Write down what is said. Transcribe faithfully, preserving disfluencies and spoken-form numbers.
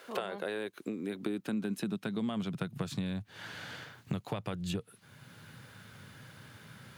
Tak, a ja jak, jakby tendencję do tego mam, żeby tak właśnie no kłapać... Dzio-